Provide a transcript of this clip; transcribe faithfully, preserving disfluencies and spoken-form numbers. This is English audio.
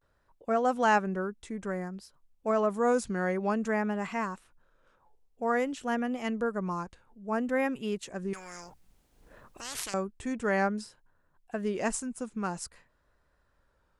oil of lavender, two drams, oil of rosemary, one dram and a half, orange, lemon, and bergamot, one dram each of the oil. Also, two drams of the essence of musk.